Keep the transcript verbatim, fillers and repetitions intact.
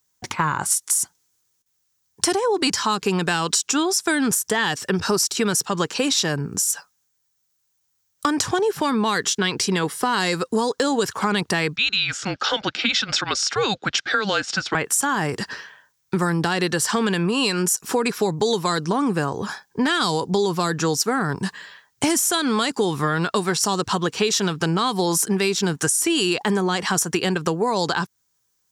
podcasts. Today we'll be talking about Jules Verne's death and posthumous publications. On the twenty-fourth of March nineteen oh five, while ill with chronic diabetes and complications from a stroke which paralyzed his right side, Verne died at his home in Amiens, forty-four Boulevard Longueville, now Boulevard Jules Verne. His son Michael Verne oversaw the publication of the novels Invasion of the Sea and The Lighthouse at the End of the World after